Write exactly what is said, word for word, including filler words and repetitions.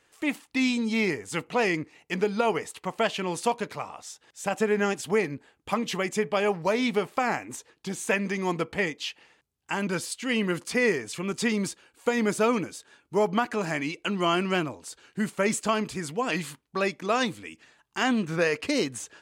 fifteen years of playing in the lowest professional soccer class. Saturday night's win punctuated by a wave of fans descending on the pitch and a stream of tears from the team's famous owners, Rob McElhenney and Ryan Reynolds, who FaceTimed his wife, Blake Lively, and their kids